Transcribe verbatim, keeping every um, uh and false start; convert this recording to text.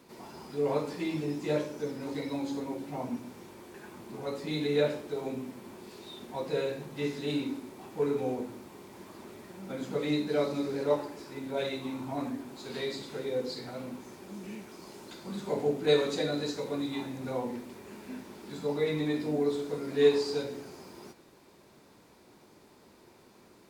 Du har ett heligt hjärta om du en gång ska nå fram. Du har ett heligt hjärta om att det är ditt liv på det mål. Men du ska veta att när du har lagt din väg i din hand så är det som ska göras i Herren. Och du ska få uppleva och känna att det ska få ny din dag. Du ska gå in i mitt ord och så ska du läsa